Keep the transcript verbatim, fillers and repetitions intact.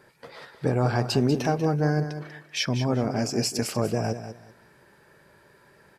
به راحتی میتواند شما را از استفاده